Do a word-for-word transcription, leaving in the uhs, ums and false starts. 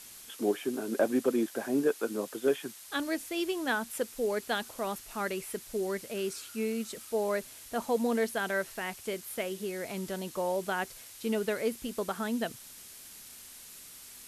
motion, and everybody's behind it in the opposition. And receiving that support, that cross-party support, is huge for the homeowners that are affected, say here in Donegal, that, you know, there is people behind them.